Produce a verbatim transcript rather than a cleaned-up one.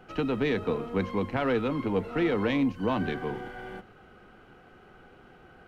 to the vehicles which will carry them to a pre-arranged rendezvous.